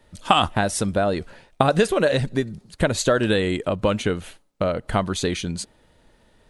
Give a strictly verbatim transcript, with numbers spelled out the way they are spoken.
huh. has some value. Uh, this one, it kind of started a, a bunch of uh, conversations.